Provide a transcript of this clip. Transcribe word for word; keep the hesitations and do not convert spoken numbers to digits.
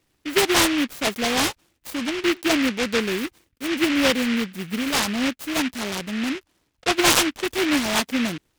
जेब्ला आंनि फिसाज्लाया सुबुं बिगियाननि बदलै इन्जिनियारिंनि डिग्री लानो थिरांथा लादोंमोन, अब्ला आं फोथायनो हायाखैमोन।